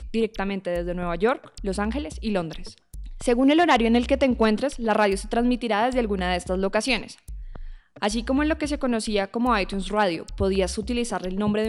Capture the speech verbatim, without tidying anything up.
directamente desde Nueva York, Los Ángeles y Londres. Según el horario en el que te encuentres, la radio se transmitirá desde alguna de estas locaciones. Así como en lo que se conocía como iTunes Radio, podías utilizar el nombre